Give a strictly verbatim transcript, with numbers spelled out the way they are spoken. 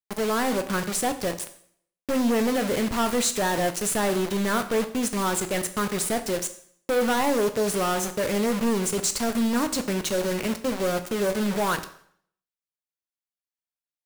reliable contraceptives. When women of the impoverished strata of society do not break these laws against contraceptives, they violate those laws of their inner beings which tell them not to bring children into the world to live in want.